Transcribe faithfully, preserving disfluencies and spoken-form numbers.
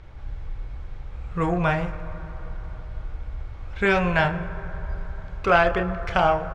รู้ไหมเรื่องนั้นกลายเป็นข่าว